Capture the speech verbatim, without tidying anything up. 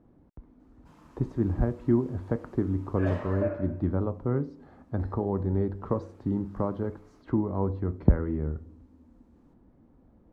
This will help you effectively collaborate with developers and coordinate cross-team projects throughout your career.